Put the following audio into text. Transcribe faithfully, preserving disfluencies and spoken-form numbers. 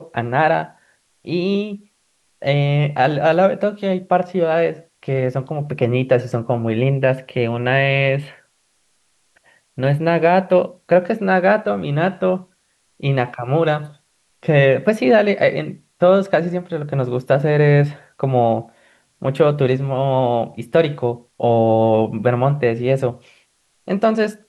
a Nara y eh, al, al lado de Tokio hay par ciudades que son como pequeñitas y son como muy lindas, que una es, no es Nagato, creo que es Nagato, Minato y Nakamura, que pues sí, dale, eh, en todos casi siempre lo que nos gusta hacer es como mucho turismo histórico o ver montes y eso. Entonces,